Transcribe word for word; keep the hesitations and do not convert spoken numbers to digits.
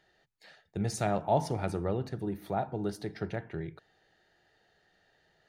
The missile also has a relatively flat ballistic trajectory.